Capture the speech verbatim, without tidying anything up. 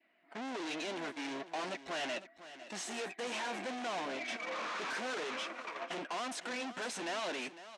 grueling interview on the planet to see if they have the knowledge, the courage, and on-screen personality